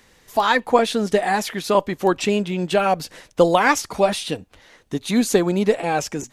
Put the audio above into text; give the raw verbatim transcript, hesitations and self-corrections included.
Five questions to ask yourself before changing jobs. The last question that you say we need to ask is,